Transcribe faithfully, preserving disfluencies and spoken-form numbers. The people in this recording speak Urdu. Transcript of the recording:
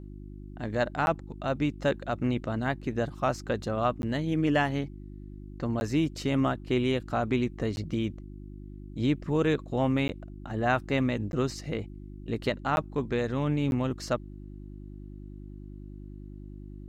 اگر آپ کو ابھی تک اپنی پناہ کی درخواست کا جواب نہیں ملا ہے تو مزید چھ ماہ کے لیے قابل تجدید۔ یہ پورے قومی علاقے میں درست ہے، لیکن آپ کو بیرونی ملک سب